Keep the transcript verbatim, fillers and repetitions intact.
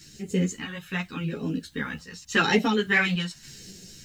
It says, and reflect on your own experiences. So I found it very useful.